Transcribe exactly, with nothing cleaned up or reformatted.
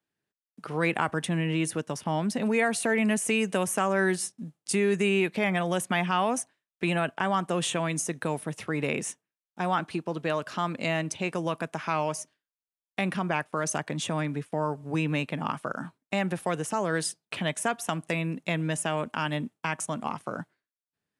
great opportunities with those homes. And we are starting to see those sellers do the, okay, I'm going to list my house, but you know what? I want those showings to go for three days. I want people to be able to come in, take a look at the house, and come back for a second showing before we make an offer and before the sellers can accept something and miss out on an excellent offer.